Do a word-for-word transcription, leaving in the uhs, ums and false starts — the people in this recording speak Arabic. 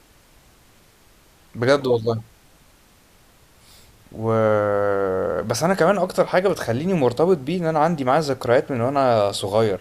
بجد والله. و بس انا كمان اكتر حاجه بتخليني مرتبط بيه ان انا عندي معاه ذكريات من وانا صغير.